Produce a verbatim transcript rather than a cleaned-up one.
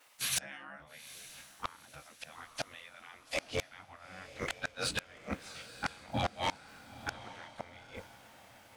fairly. Uh, it doesn't feel like to me that I'm thinking about what an actor is doing. Um, or what, uh, how can we